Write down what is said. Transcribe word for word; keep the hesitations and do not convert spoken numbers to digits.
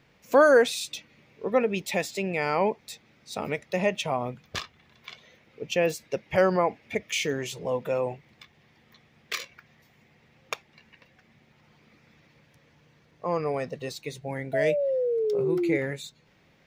First, we're going to be testing out Sonic the Hedgehog, which has the Paramount Pictures logo. Oh no way, the disc is boring gray, but who cares?